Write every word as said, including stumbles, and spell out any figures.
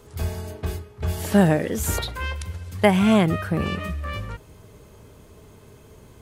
First, the hand cream.